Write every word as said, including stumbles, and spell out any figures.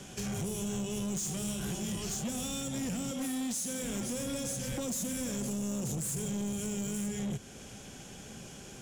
خوشبختی همیشه دلت باشه با حسین.